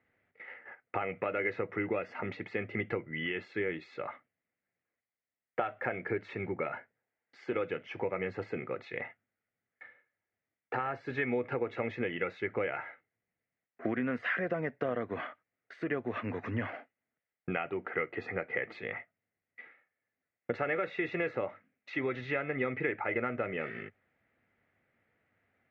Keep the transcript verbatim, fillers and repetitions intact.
방바닥에서 불과 삼십 센티미터 위에 쓰여 있어. 딱한 그 친구가 쓰러져 죽어가면서 쓴 거지. 다 쓰지 못하고 정신을 잃었을 거야. 우리는 살해당했다라고 쓰려고 한 거군요. 나도 그렇게 생각했지. 자네가 시신에서 지워지지 않는 연필을 발견한다면